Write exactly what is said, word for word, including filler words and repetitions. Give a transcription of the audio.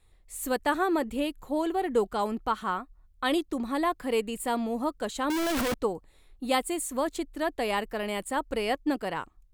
स्वतःमध्ये खोलवर डोकावून पहा आणि तुम्हाला खरेदीचा मोह कशामुळे होतो याचे स्वचित्र तयार करण्याचा प्रयत्न करा.